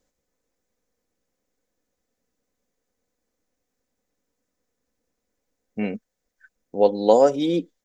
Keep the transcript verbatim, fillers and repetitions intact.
مم. والله